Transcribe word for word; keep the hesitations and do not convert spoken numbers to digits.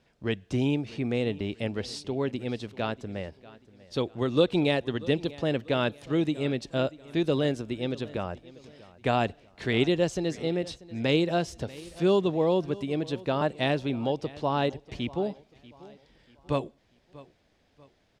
redeem humanity and restore the image of God to man. So we're looking at the redemptive plan of God through the image, uh, through the lens of the image of God. God created us in his image, made us to fill the world with the image of God as we multiplied people. But